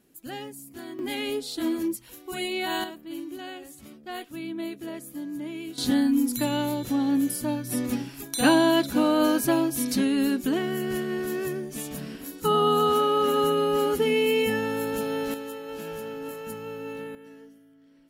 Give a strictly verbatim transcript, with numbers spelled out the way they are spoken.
Bless the nations, we have been blessed, that we may bless the nations. God wants us, God calls us to bless all the earth.